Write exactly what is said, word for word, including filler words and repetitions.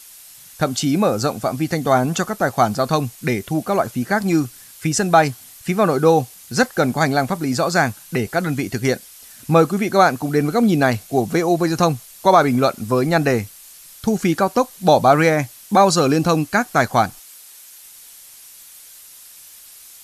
Thậm chí mở rộng phạm vi thanh toán cho các tài khoản giao thông để thu các loại phí khác như phí sân bay, phí vào nội đô, rất cần có hành lang pháp lý rõ ràng để các đơn vị thực hiện. Mời quý vị các bạn cùng đến với góc nhìn này của vê o vê Giao thông qua bài bình luận với nhan đề Thu phí cao tốc bỏ barrier, bao giờ liên thông các tài khoản.